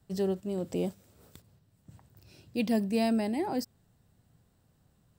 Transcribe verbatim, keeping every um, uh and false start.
ज़रूरत नहीं होती है। ये ढक दिया है मैंने और